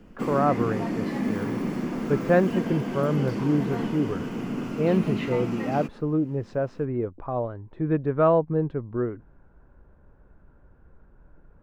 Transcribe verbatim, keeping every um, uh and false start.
corroborate this theory, but tend to confirm the views of Huber, and to show the absolute necessity of pollen to the development of brood.